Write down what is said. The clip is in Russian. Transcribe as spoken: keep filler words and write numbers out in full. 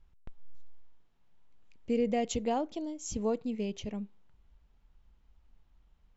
передача галкина сегодня вечером